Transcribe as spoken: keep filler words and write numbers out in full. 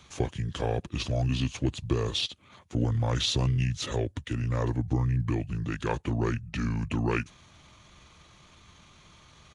fucking cop, as long as it's what's best. For when my son needs help getting out of a burning building, they got the right dude, the right